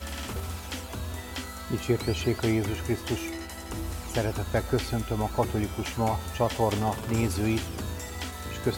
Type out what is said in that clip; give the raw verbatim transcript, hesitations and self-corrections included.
Dicsértessék a Jézus Krisztus! Szeretettel köszöntöm a Katolikus Ma csatorna nézőit, és